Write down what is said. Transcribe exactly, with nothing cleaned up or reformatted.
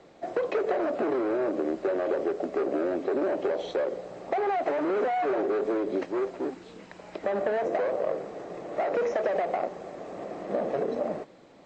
Por que está me apurando? Não tem nada a ver com pergunta, não é um troço sério. Como não? Primeiro, eu venho dizer que... Vamos começar. O que você quer tratar? Não, televisão.